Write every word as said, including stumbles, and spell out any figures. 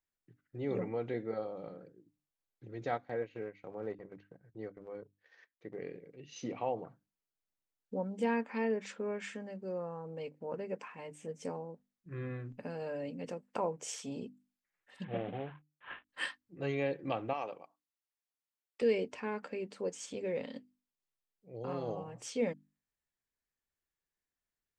你有什有么这个？你们家开的是什么类型的车？你有什么这个喜好吗？我们家开的车是那个美国的一个牌子，叫嗯，呃，应该叫道奇。哦，那应该蛮大的吧？对，它可以坐七个人，啊、哦，七人。